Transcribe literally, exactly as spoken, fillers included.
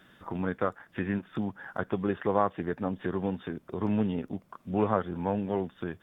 Komunita cizinců, ať to byli Slováci, Vietnamci, Rumunci, Rumuni, Bulhaři, Mongolci,